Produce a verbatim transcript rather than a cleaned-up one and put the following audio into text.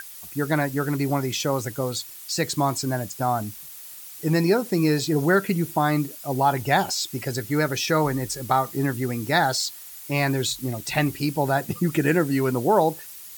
You're gonna you're gonna be one of these shows that goes six months and then it's done. And then the other thing is, you know, where could you find a lot of guests? Because if you have a show and it's about interviewing guests, and there's, you know, ten people that you could interview in the world,